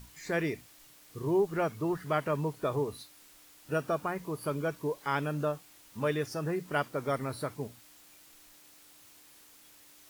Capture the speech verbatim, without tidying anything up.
शरीर रोग र दोषबाट मुक्त होस् र तपाईको संगतको आनन्द मैले सधैँ प्राप्त गर्न सकूं।